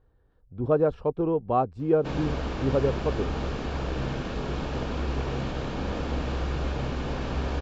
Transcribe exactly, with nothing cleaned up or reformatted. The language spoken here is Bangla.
দু হাজার সতেরো বা জিআরপি দু হাজার সতেরো।